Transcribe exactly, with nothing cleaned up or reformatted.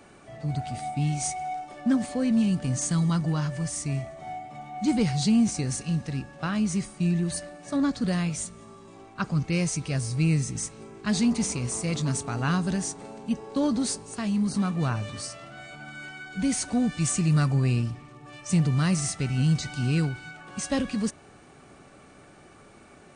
Tudo que fiz não foi minha intenção magoar você. Divergências entre pais e filhos são naturais. Acontece que às vezes a gente se excede nas palavras e todos saímos magoados. Desculpe se lhe magoei. Sendo mais experiente que eu, espero que você